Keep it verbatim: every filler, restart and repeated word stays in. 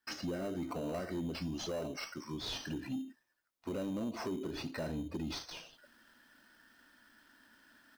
piada e com lágrimas nos olhos que vos escrevi, porém não foi para ficarem tristes.